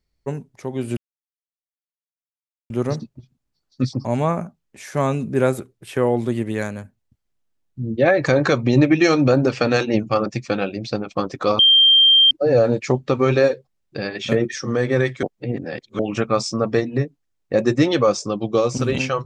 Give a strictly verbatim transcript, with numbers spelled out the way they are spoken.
Çok üzülürüm. Ama şu an biraz şey oldu gibi yani. Yani kanka beni biliyorsun, ben de Fenerliyim, fanatik Fenerliyim, sen de fanatik Galatasaray. Yani çok da böyle e, E, şey düşünmeye gerek yok. E, ne olacak aslında belli. Ya dediğin gibi aslında bu Hı Galatasaray'ın hı.